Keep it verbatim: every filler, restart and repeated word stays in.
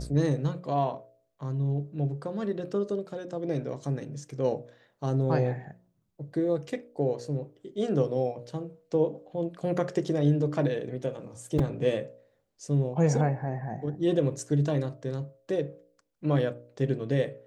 ですね、なんか、あの、もう僕あまりレトルトのカレー食べないんでわかんないんですけど、あの、はいはいはい。僕は結構そのインドのちゃんと本本格的なインドカレーみたいなのが好きなんで、その、それはいはいはいはいはい。を家でも作りたいなってなって、まあやってるので、